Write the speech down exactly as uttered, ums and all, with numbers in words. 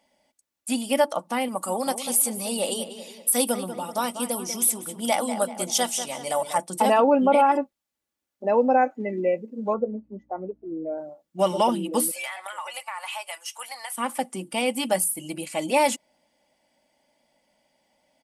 تيجي كده تقطّعي المكرونة تحسّي إن هي إيه، سايبة من بعضها كده وjuicy وجميلة أوي وما بتنشفش، يعني لو حطيتيها أنا في أول مرّة التلاجة أعرف أنا أول مرّة أعرف إن الbaking powder ممكن يستعملوه في ال الحاجات والله ال بُصّي أنا ما هاقول لِك على حاجة، مش كل الناس عارفة التركاية دي، بس اللي بيخلّيها ج